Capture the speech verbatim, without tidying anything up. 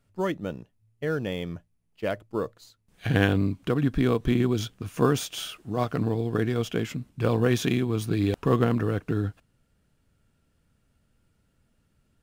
Breutmann, air name Jack Brooks. And W P O P was the first rock and roll radio station. Del Racy was the program director.